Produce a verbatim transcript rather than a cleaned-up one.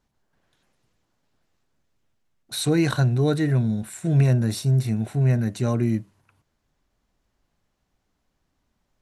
所以很多这种负面的心情、负面的焦虑，